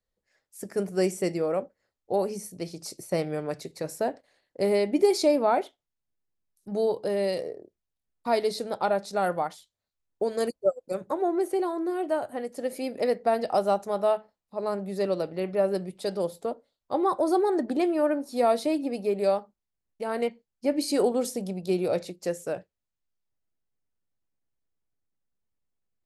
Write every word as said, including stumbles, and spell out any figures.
Sıkıntıda hissediyorum. O hissi de hiç sevmiyorum açıkçası. Eee, bir de şey var. Bu, eee, paylaşımlı araçlar var. Onları gördüm ama mesela onlar da, hani, trafiği evet, bence azaltmada falan güzel olabilir. Biraz da bütçe dostu ama o zaman da bilemiyorum ki ya, şey gibi geliyor, yani, ya bir şey olursa gibi geliyor açıkçası.